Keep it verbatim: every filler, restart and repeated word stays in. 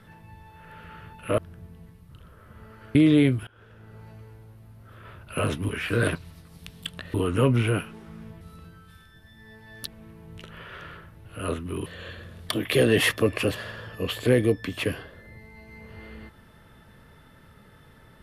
Film, raz było źle, było dobrze, raz było kiedyś podczas ostrego picia.